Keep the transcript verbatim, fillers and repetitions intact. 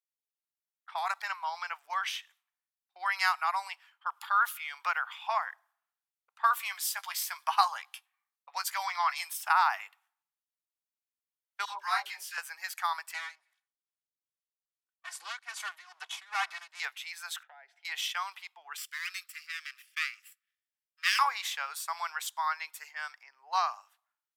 caught up in a moment of worship, pouring out not only her perfume, but her heart. The perfume is simply symbolic of what's going on inside. Philip Ryken says in his commentary, as Luke has revealed the true identity of Jesus Christ, he has shown people responding to him in faith. Now he shows someone responding to him in love.